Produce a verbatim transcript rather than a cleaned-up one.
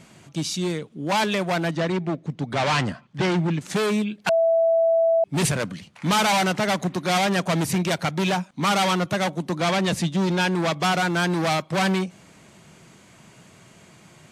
Kishie wale wanajaribu kutugawanya, they will fail miserably. Mara wanataka kutugawanya kwa misingi ya kabila, mara wanataka kutugawanya sijui nani wa bara nani wa pwani.